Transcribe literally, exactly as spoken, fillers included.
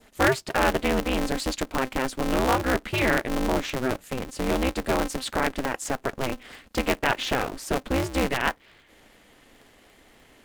First, uh, the Daily Beans, our sister podcast, will no longer appear in the More She Wrote feed, so you'll need to go and subscribe to that separately to get that show. So please do that.